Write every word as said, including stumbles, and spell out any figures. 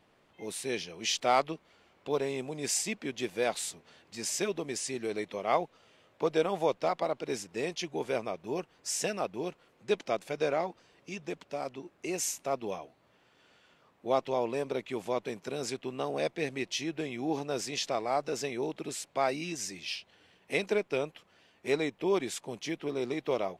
ou seja, o Estado, porém em município diverso de seu domicílio eleitoral, poderão votar para presidente, governador, senador, deputado federal e deputado estadual. O atual lembra que o voto em trânsito não é permitido em urnas instaladas em outros países. Entretanto, eleitores com título eleitoral